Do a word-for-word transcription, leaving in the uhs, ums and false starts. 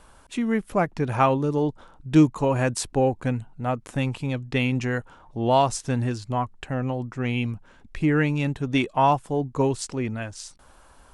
She reflected how little Duco had spoken, not thinking of danger, lost in his nocturnal dream, peering into the awful ghostliness.